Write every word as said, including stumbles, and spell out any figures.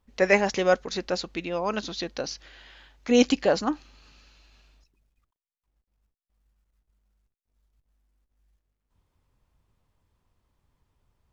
te dejas llevar por ciertas opiniones o ciertas críticas, ¿no?